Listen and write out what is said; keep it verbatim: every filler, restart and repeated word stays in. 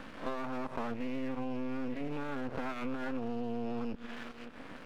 الله خبير بما تعملون.